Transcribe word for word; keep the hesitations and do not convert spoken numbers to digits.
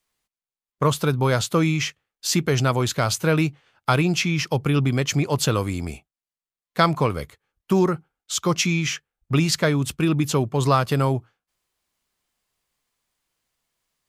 Prostred boja stojíš, sypeš na vojská strely a rinčíš o prilby mečmi oceľovými. Kamkoľvek, tur, skočíš, blízkajúc prilbicou pozlátenou,